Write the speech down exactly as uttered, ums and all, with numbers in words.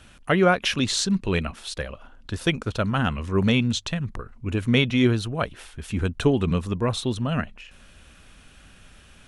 Are you actually simple enough, Stella, to think that a man of Romayne's temper would have made you his wife if you had told him of the Brussels marriage?